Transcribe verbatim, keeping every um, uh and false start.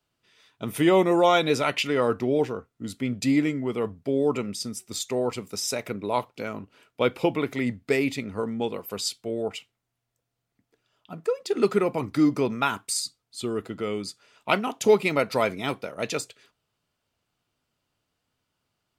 And Fiona Ryan is actually our daughter, who's been dealing with her boredom since the start of the second lockdown by publicly baiting her mother for sport. I'm going to look it up on Google Maps, Sorcha goes. I'm not talking about driving out there, I just...